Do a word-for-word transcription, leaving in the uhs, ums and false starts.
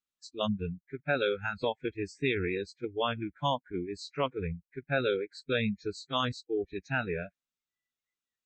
London, Capello has offered his theory as to why Lukaku is struggling. Capello explained to Sky Sport Italia,